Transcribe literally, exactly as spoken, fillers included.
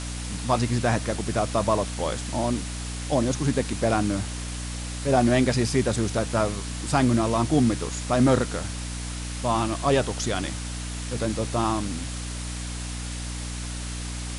varsinkin sitä hetkeä, kun pitää ottaa valot pois. On, on joskus itsekin pelännyt, pelännyt, enkä siis siitä syystä, että sängyn alla on kummitus tai mörkö, vaan ajatuksiani. Joten tota,